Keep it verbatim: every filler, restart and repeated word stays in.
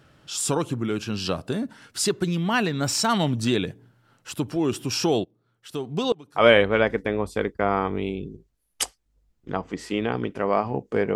сроки были очень сжаты, все понимали на самом деле, что поезд ушел, что было бы... A ver, es verdad que tengo cerca mi, la oficina, mi trabajo, pero